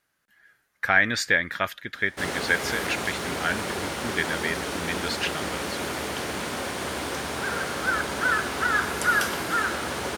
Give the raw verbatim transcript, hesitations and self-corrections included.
Keines der in Kraft getretenen Gesetze entspricht in allen Punkten den erwähnten Mindeststandards.